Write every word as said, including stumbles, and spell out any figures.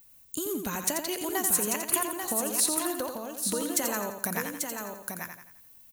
ᱤᱧ ᱵᱟᱡᱟᱨ ᱨᱮ ᱚᱱᱟ ᱥᱮᱭᱟᱨ ᱠᱟᱱ ᱯᱷᱚᱞ ᱥᱴᱳᱨ ᱨᱮᱫᱚ ᱵᱟᱹᱧ ᱪᱟᱞᱟᱣ ᱠᱟᱱᱟ